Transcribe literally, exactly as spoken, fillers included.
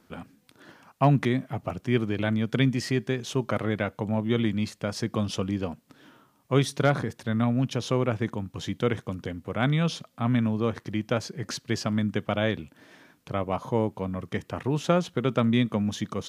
aunque a partir del año treinta y siete su carrera como violinista se consolidó. Oistrakh estrenó muchas obras de compositores contemporáneos, a menudo escritas expresamente para él. Trabajó con orquestas rusas, pero también con músicos